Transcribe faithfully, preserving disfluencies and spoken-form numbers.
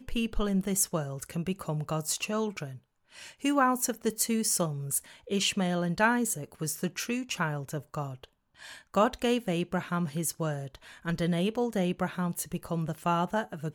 people in this world can become God's children? Who out of the two sons, Ishmael and Isaac, was the true child of God? God gave Abraham his word and enabled Abraham to become the father of a